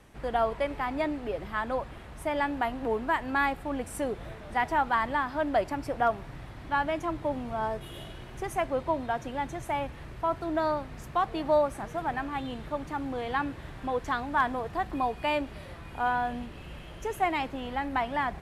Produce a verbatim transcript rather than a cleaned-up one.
Từ đầu tên cá nhân biển Hà Nội, xe lăn bánh bốn vạn mai full lịch sử, giá chào bán là hơn bảy trăm triệu đồng. Và bên trong cùng uh, chiếc xe cuối cùng đó chính là chiếc xe Fortuner Sportivo sản xuất vào năm hai nghìn không trăm mười lăm, màu trắng và nội thất màu kem. Uh, chiếc xe này thì lăn bánh là